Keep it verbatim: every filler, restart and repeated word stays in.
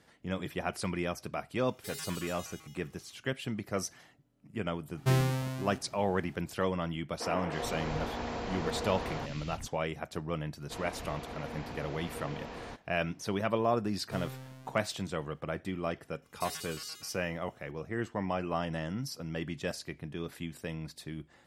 you know, if you had somebody else to back you up, if you had somebody else that could give this description, because, you know, the, the light's already been thrown on you by Salinger saying that you were stalking him, and that's why he had to run into this restaurant kind of thing to get away from you. Um, so we have a lot of these kind of questions over it, but I do like that Costa is saying, okay, well, here's where my line ends, and maybe Jessica can do a few things to